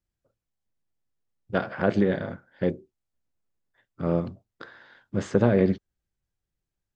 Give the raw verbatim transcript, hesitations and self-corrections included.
لا هات لي. هات. اه. بس لا يعني.